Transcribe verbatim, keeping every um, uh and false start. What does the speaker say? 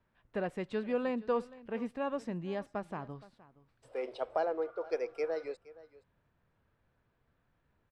tras hechos violentos registrados en días pasados. En Chapala no hay toque de queda, yo